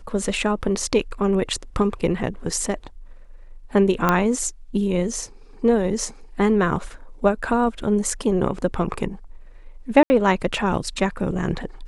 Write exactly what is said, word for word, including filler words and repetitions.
was a sharpened stick on which the pumpkin head was set, and the eyes, ears, nose, and mouth were carved on the skin of the pumpkin, very like a child's jack-o'-lantern.